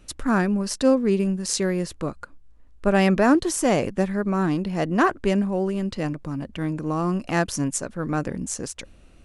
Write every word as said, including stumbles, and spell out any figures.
Prime was still reading the serious book, but I am bound to say that her mind had not been wholly intent upon it during the long absence of her mother and sister.